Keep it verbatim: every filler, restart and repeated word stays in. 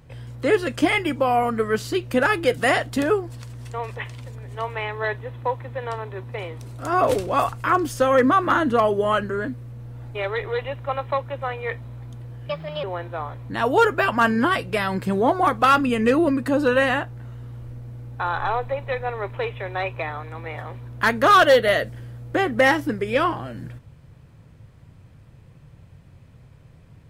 There's a candy bar on the receipt. Can I get that too? No, no, ma'am. We're just focusing on the pen. Oh, well, I'm sorry. My mind's all wandering. Yeah, we're, we're just going to focus on your new ones on. Now, what about my nightgown? Can Walmart buy me a new one because of that? Uh, I don't think they're going to replace your nightgown, no, ma'am. I got it at Bed Bath and Beyond.